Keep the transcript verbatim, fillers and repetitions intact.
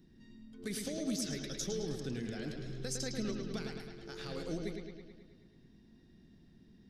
Before we take a tour of the new land, let's take a look back at how it all began.